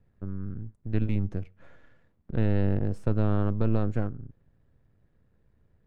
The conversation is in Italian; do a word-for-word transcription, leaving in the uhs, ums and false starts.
mm, dell'Inter. È stata una bella, cioè,